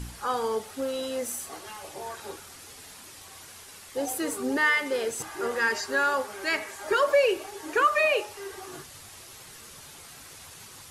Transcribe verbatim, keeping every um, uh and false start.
Oh, please. This is madness. Oh gosh, no. Kofi! Kofi!